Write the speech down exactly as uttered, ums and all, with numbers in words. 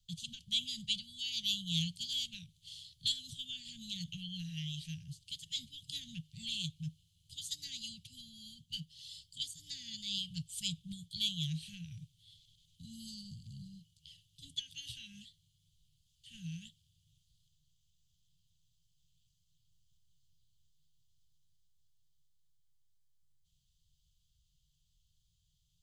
ที่แบบได้เงินไปด้วยอะไรอย่างเงี้ยก็เลยแบบเริ่มเข้ามาทำงานออนไลน์ค่ะก็จะเป็นพวกงานแบบเรทแบบโฆษณา YouTube แบบโฆษณาในแบบ Facebook อะไรอย่างเงี้ยค่ะอืมคุณตั๊กล่ะคะค่ะ